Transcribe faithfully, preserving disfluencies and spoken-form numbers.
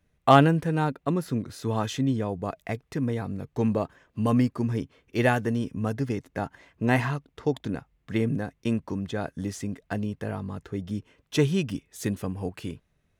ꯑꯅꯟꯊ ꯅꯥꯒ ꯑꯃꯁꯨꯡ ꯁꯨꯍꯥꯁꯤꯅꯤ ꯌꯥꯎꯕ ꯑꯦꯛꯇꯔ ꯃꯌꯥꯝꯅ ꯀꯨꯝꯕ ꯃꯃꯤ ꯀꯨꯝꯍꯩ ꯏꯔꯥꯗꯅꯤ ꯃꯗꯨꯚꯦꯗꯇ ꯉꯥꯏꯍꯥꯛ ꯊꯣꯛꯇꯨꯅ ꯄ꯭ꯔꯦꯝꯅ ꯏꯪ ꯀꯨꯝꯖꯥ ꯂꯤꯁꯤꯡ ꯑꯅꯤ ꯇꯔꯥꯃꯥꯊꯣꯏꯒꯤ ꯆꯍꯤꯒꯤ ꯁꯤꯟꯐꯝ ꯍꯧꯈꯤ꯫